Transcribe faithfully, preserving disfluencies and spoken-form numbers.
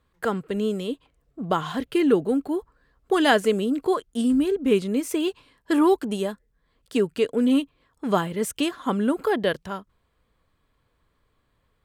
Company نے باہر کے لوگوں کو ملازمین کو ای میل بھیجنے سے روک دیا کیونکہ انہیں وائرس کے حملوں کا ڈر تھا۔